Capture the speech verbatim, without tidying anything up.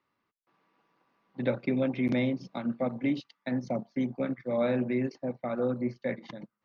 The document remains unpublished, and subsequent royal wills have followed this tradition.